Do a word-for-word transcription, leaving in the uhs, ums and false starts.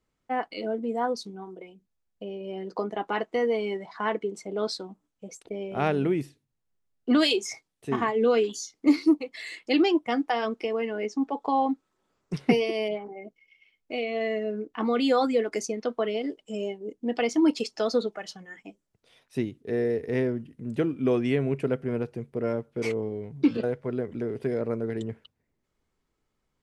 He olvidado su nombre. Eh, el contraparte de, de Harvey, el celoso. Este... Ah, Luis. Luis. Sí. Ajá, Luis. Él me encanta, aunque bueno, es un poco eh, eh, amor y odio lo que siento por él. Eh, me parece muy chistoso su personaje. Sí, eh, eh, yo lo odié mucho las primeras temporadas, pero ya después le, le estoy agarrando cariño.